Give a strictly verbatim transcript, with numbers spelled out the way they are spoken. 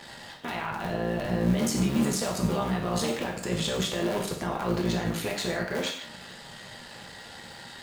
Nou ja, uh, mensen die niet hetzelfde belang hebben als ik, laat ik het even zo stellen, of dat nou ouderen zijn of flexwerkers.